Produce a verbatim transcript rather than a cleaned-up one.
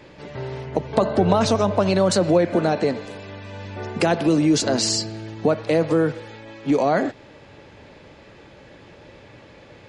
Pag pumasok ang Panginoon sa buhay po natin, God will use us. Whatever you are,